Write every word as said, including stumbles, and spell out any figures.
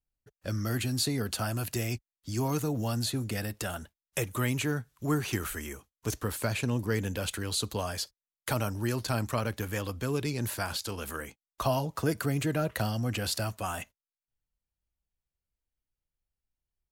Emergency or time of day, you're the ones who get it done. At Grainger, we're here for you with professional-grade industrial supplies. Count on real-time product availability and fast delivery. Call, click Grainger dot com, or just stop by.